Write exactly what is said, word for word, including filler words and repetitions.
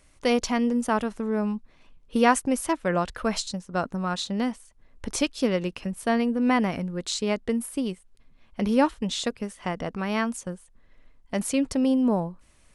the attendants out of the room, he asked me several odd questions about the Marchioness, particularly concerning the manner in which she had been seized, and he often shook his head at my answers, and seemed to mean more.